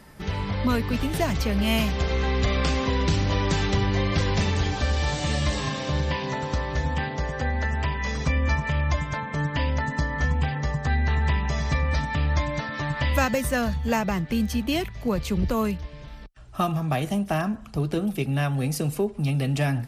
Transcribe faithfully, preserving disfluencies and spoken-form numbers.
Mời quý thính giả chờ nghe. Và bây giờ là bản tin chi tiết của chúng tôi. Hôm hai mươi bảy tháng tám, Thủ tướng Việt Nam Nguyễn Xuân Phúc nhận định rằng